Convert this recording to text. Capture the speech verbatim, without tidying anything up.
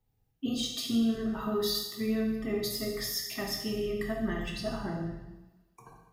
Each team hosts three of their six Cascadia Cup matches at home.